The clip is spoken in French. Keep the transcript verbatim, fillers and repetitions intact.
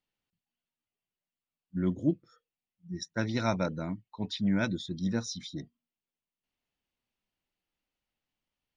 Le groupe des Sthaviravadins continua de se diversifier.